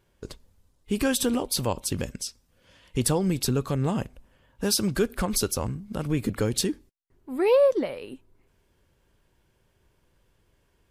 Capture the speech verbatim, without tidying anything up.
He goes to lots of arts events. He told me to look online. There's some good concerts on that we could go to. Really?